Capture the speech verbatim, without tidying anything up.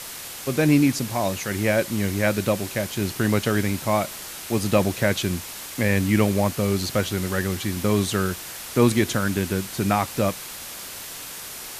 But then he needs some polish, right? He had, you know, he had the double catches. Pretty much everything he caught was a double catch, and and you don't want those, especially in the regular season. Those are those get turned into to knocked up